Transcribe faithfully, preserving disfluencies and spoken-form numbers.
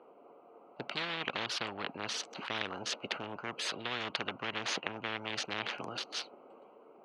The period also witnessed violence between groups loyal to the British and Burmese nationalists.